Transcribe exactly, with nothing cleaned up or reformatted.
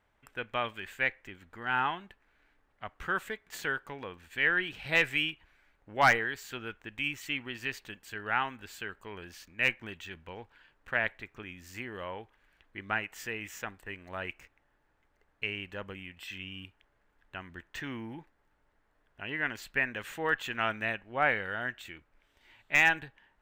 above effective ground, a perfect circle of very heavy wires so that the D C resistance around the circle is negligible, practically zero. We might say something like A W G number two. Now you're going to spend a fortune on that wire, aren't you? And